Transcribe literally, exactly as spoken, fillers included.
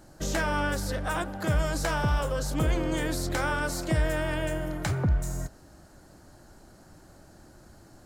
Счастье оказалось, мы не в сказке.